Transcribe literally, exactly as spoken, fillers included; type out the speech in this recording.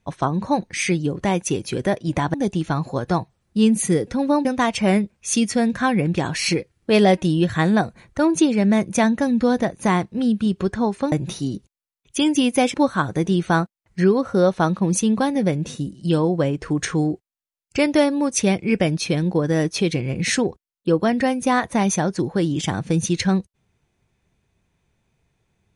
防控是有待解决的一大问的地方活动。因此，通风大臣西村康人表示，为了抵御寒冷，冬季人们将更多的在密闭不透风问题。经济再不好的地方，如何防控新冠的问题尤为突出。针对目前日本全国的确诊人数，有关专家在小组会议上分析称，